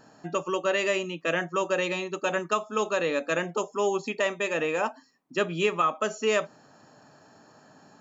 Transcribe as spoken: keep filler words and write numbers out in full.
तो फ्लो करेगा ही नहीं, करंट फ्लो करेगा ही नहीं, तो करंट कब फ्लो करेगा? करंट तो फ्लो उसी टाइम पे करेगा जब ये वापस से